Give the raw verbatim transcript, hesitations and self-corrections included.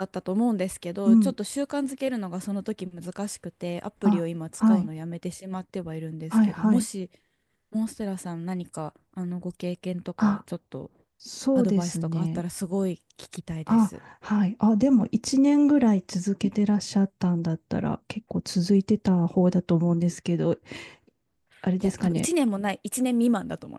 だったと思うんですけど、ちょっうん。と習慣づけるのがその時難しくて、アプリをあ、今使はい。うのやめてしまってはいるんですはい、けど、はい。もし、モンステラさん何か、あの、ご経験とか、あ、ちょっとアドそうでバイスとかあったすね。らすごい聞きたいであ、す。はい。あ、でも一年ぐらい続けてらっしゃったんだったら結構続いてた方だと思うんですけど、あれいや、多分ですかね。いちねんもない、いちねん未満だと思